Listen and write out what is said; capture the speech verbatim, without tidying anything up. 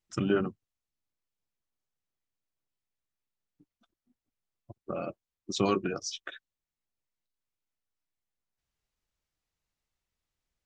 Hatırlıyorum. Daha zor birazcık.